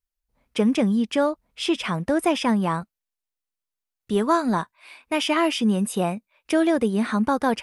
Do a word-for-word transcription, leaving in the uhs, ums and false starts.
整整一周，市场都在上扬。别忘了，那是二十年前，周六的银行报告